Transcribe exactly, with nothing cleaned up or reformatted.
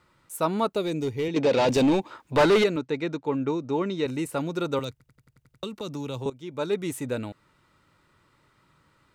ಸಮ್ಮತವೆಂದು ಹೇಳಿದ ರಾಜನು ಬಲೆಯನ್ನು ತೆಗೆದುಕೊಂಡು ದೋಣಿಯಲ್ಲಿ ಸಮುದ್ರದೊಳಕ್ಕೆ ಸ್ವಲ್ಪ ದೂರ ಹೋಗಿ ಬಲೆ ಬೀಸಿದನು.